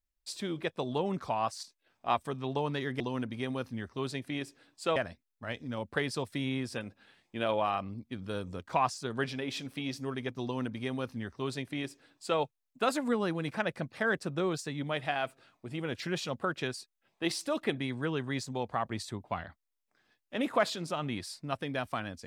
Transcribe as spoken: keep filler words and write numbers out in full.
to get the loan costs uh, for the loan that you're getting loan to begin with and your closing fees. So, right, you know, appraisal fees and, you know, um, the, the costs of origination fees in order to get the loan to begin with and your closing fees. So it doesn't really, when you kind of compare it to those that you might have with even a traditional purchase, they still can be really reasonable properties to acquire. Any questions on these? Nothing down financing.